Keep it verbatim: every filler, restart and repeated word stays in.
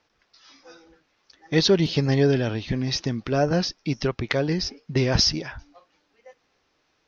Es originario de las regiones templadas y tropicales de Asia.